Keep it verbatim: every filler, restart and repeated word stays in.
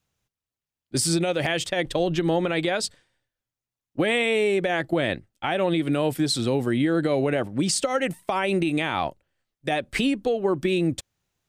This is another hashtag told you moment, I guess. Way back when, I don't even know if this was over a year ago or whatever, we started finding out that people were being